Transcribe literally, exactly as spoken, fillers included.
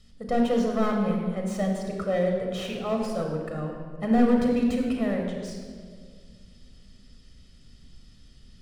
The Duchess of Amiens had since declared that she also would go, and there were to be two carriages.